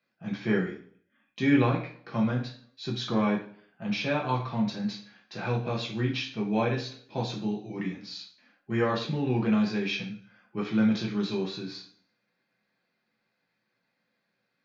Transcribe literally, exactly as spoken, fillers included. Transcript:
and Phiri. Do like, comment, subscribe, and share our content to help us reach the widest possible audience. We are a small organization with limited resources.